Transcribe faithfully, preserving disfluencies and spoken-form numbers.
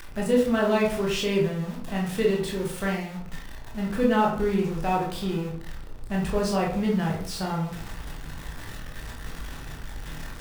as if my life were shaven and fitted to a frame, and could not breathe without a key, and 'twas like midnight sung.